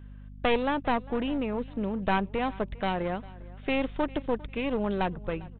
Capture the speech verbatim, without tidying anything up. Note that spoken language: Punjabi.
ਪਹਿਲਾਂ ਤਾਂ ਕੁੜੀ ਨੇ ਉਸ ਨੂੰ ਡਾਂਟਿਆ ਫਟਕਾਰਿਆ, ਫੇਰ ਫੁੱਟ ਫੁੱਟ ਕੇ ਰੋਣ ਲੱਗ ਪਈ।